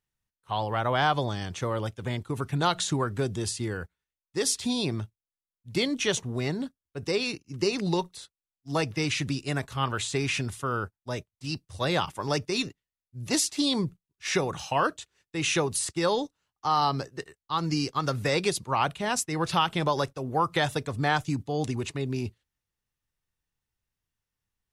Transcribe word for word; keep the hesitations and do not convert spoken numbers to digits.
Colorado Avalanche or like the Vancouver Canucks, who are good this year. This team didn't just win, but they they looked like they should be in a conversation for like deep playoff run. Like they, this team showed heart. They showed skill. Um, on the on the Vegas broadcast, they were talking about like the work ethic of Matthew Boldy, which made me